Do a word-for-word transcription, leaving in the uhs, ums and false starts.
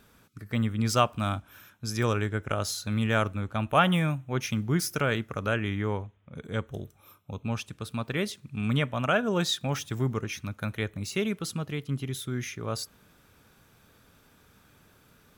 как они внезапно сделали как раз миллиардную компанию очень быстро и продали ее Apple. Вот можете посмотреть. Мне понравилось. Можете выборочно конкретные серии посмотреть, интересующие вас.